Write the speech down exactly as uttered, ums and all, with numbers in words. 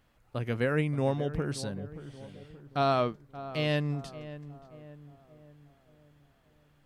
like a very normal very person. Normal person. Uh, uh, and, and